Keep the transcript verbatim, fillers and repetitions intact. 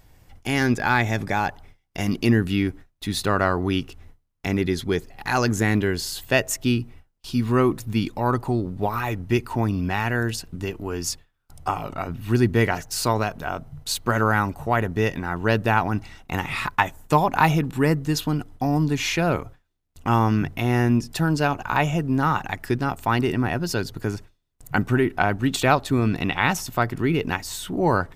And I have got an interview to start our week, and it is with Alexander Svetski. He wrote the article Why Bitcoin Matters that was uh, uh, really big. I saw that uh, spread around quite a bit, and I read that one, and I, I thought I had read this one on the show. Um, and turns out I had not. I could not find it in my episodes because I'm pretty. I reached out to him and asked if I could read it, and I swore